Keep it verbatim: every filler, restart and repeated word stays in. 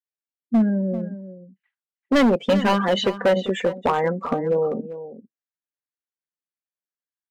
嗯，那你平常还是跟就是华人朋友